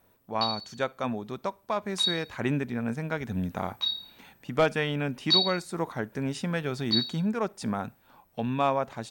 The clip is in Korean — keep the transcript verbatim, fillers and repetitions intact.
와, 두 작가 모두 떡밥 회수의 달인들이라는 생각이 듭니다. 비바제이는 뒤로 갈수록 갈등이 심해져서 읽기 힘들었지만 엄마와 다시